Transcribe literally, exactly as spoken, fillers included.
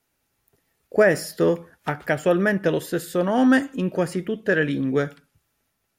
Questo ha casualmente lo stesso nome in quasi tutte le lingue.